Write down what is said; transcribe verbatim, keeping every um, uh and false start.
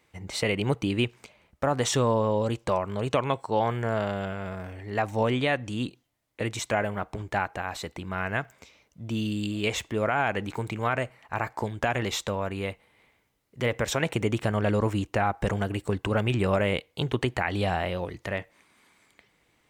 serie di motivi, però adesso ritorno, ritorno con eh, la voglia di registrare una puntata a settimana, di esplorare, di continuare a raccontare le storie delle persone che dedicano la loro vita per un'agricoltura migliore in tutta Italia e oltre.